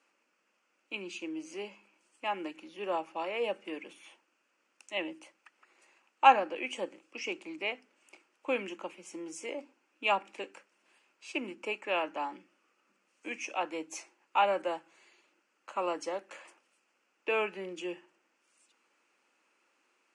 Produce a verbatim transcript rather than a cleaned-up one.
inişimizi yandaki zürafaya yapıyoruz. Evet. Arada üç adet bu şekilde kuyumcu kafesimizi yaptık. Şimdi tekrardan üç adet arada kalacak dördüncü